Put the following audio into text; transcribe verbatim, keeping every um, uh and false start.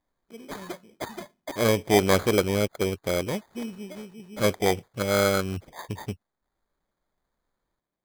Ok, me hace la misma pregunta, ¿vale? Ok, um...